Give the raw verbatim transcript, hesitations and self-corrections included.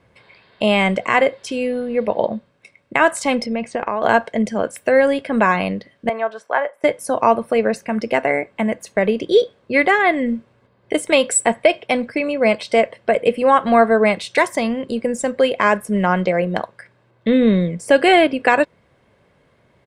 and add it to your bowl. Now it's time to mix it all up until it's thoroughly combined. Then you'll just let it sit so all the flavors come together and it's ready to eat. You're done! This makes a thick and creamy ranch dip, but if you want more of a ranch dressing, you can simply add some non-dairy milk. Mmm, so good! You've got to